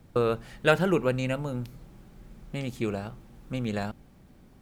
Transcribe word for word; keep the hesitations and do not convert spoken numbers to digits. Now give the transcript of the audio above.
เออแล้วถ้าหลุดวันนี้นะมึงไม่มีคิวแล้วไม่มีแล้ว